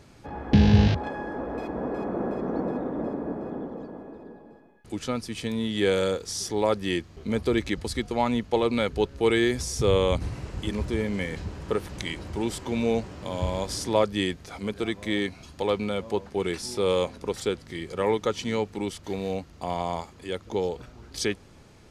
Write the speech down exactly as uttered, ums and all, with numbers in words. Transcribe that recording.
Účelem cvičení je sladit metodiky poskytování palebné podpory s jednotlivými prvky průzkumu, sladit metodiky palebné podpory s prostředky relokačního průzkumu a jako třetí